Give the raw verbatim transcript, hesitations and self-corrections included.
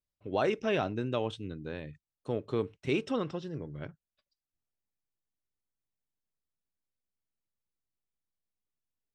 와이파이 안 된다고 하셨는데 그럼 그 데이터는 터지는 건가요?